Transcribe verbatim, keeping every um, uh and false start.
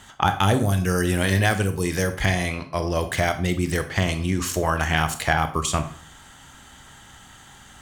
I, I wonder, you know, inevitably they're paying a low cap. Maybe they're paying you four and a half cap or something.